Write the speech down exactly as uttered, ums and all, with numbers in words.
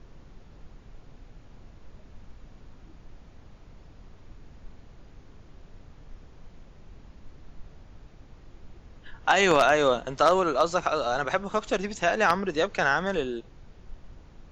ايوه ايوه، انت اول قصدك، انا بحب اكتر دي بتهيألي عمرو دياب كان عامل ال...